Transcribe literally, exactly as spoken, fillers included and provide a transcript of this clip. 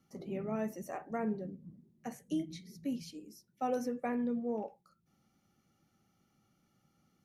Velocity arises at random, as each species follows a random walk.